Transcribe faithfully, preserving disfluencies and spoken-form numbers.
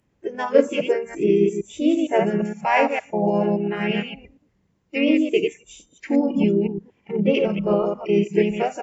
The number sequence is T seven five four nine three six two U, and date of birth is twenty-first